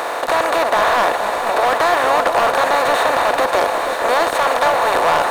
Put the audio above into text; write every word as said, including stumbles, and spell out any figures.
ᱪᱮᱛᱟᱱ ᱜᱮ ᱰᱟᱦᱟᱨ ᱵᱚᱨᱰᱟᱨ ᱨᱳᱰ ᱚᱨᱜᱟᱱᱟᱭᱡᱮᱥᱚᱱ ᱦᱚᱛᱮᱛᱮ ᱧᱮᱞ ᱥᱟᱢᱴᱟᱣ ᱦᱩᱭᱩᱜᱼᱟ।